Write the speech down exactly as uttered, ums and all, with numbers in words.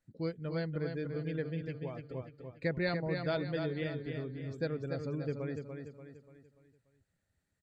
novembre del duemilaventiquattro, che apriamo dal Medio Oriente, dal Ministero della Salute palestinese.